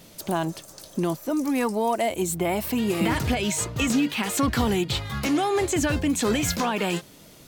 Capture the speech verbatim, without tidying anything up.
plant. Northumbria Water is there for you. That place is Newcastle College. Enrolment is open till this Friday.